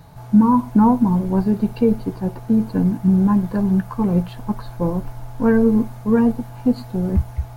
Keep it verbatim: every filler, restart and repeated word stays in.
Mark Normal was educated at Eton and Magdalen College, Oxford, where he read history.